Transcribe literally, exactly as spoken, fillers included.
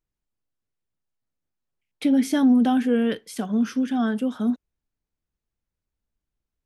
这个项目当时小红书上就很火。